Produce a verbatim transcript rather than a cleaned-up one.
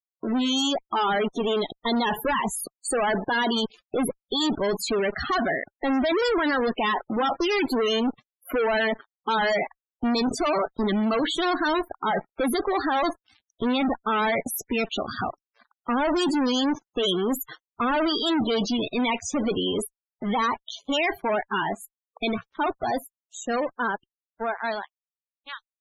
we are getting enough rest so our body is able to recover. And then we want to look at what we are doing for our mental and emotional health, our physical health, and our spiritual health. Are we doing things, are we engaging in activities that care for us and help us show up for our life? Now,